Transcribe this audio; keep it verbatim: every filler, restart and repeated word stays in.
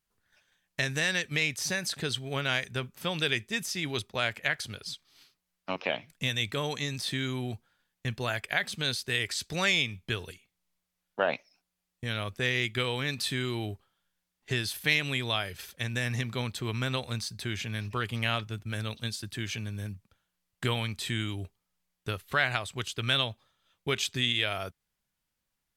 And then it made sense because when I the film that I did see was Black Xmas. Okay. And they go into in Black Xmas, they explain Billy. Right. You know, they go into his family life and then him going to a mental institution and breaking out of the mental institution and then going to the frat house, which the mental, which the uh,